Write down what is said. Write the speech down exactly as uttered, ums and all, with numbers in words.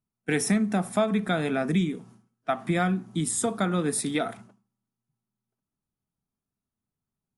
Presenta fábrica de ladrillo, tapial y zócalo de sillar.